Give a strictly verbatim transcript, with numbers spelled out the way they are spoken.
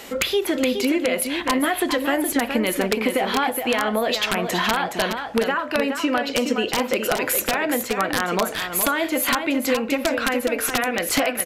repeatedly do this, and that's a defense mechanism because it hurts the animal that's trying to hurt them. Without going too much into the ethics of experimenting on animals, scientists have been doing different kinds of experiments to